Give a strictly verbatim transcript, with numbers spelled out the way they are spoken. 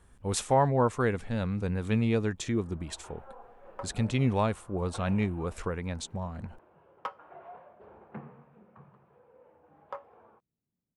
I was far more afraid of him than of any other two of the beast folk. His continued life was, I knew, a threat against mine.